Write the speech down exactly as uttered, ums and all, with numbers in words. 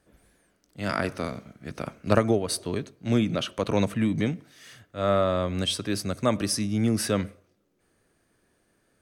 А это, это дорогого стоит. Мы наших патронов любим. Значит, соответственно, к нам присоединился